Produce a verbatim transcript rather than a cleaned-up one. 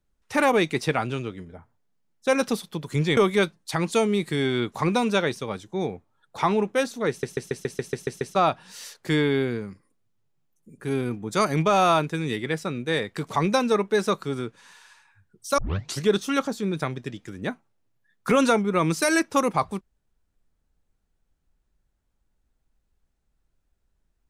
테라바이트께 제일 안정적입니다. 셀렉터 속도도 굉장히 여기가 장점이 그 광단자가 있어가지고 광으로 뺄 수가 있어. 그, 그 뭐죠? 앵바한테는 얘기를 했었는데 그 광단자로 빼서 그 두 개로 출력할 수 있는 장비들이 있거든요. 그런 장비로 하면 셀렉터를 바꿀